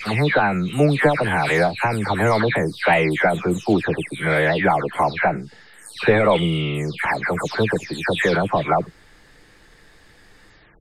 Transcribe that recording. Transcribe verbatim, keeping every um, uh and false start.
ทำให้การมุ่งแก้ปัญหาระยะสั้นทำให้เราไม่ใส่ใจการฟื้นฟูเศรษฐกิจในระยะยาวไปพร้อมกันเพื่อให้เรามีแผนกำกับเครื่องเศรษฐกิจที่ชัดเจนและสอดรับ